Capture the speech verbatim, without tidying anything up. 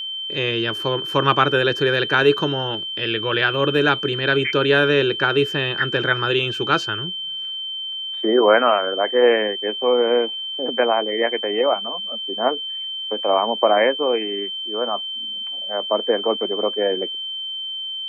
Eh, ya for, forma parte de la historia del Cádiz como el goleador de la primera victoria del Cádiz en, ante el Real Madrid en su casa, ¿no? Sí, bueno, la verdad que, que eso es de las alegrías que te lleva, ¿no? Al final, pues trabajamos para eso y, y bueno, aparte del golpe, yo creo que el equipo